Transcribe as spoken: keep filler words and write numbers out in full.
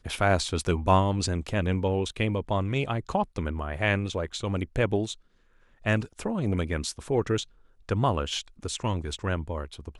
As fast as the bombs and cannonballs came upon me, I caught them in my hands like so many pebbles, and, throwing them against the fortress, demolished the strongest ramparts of the place.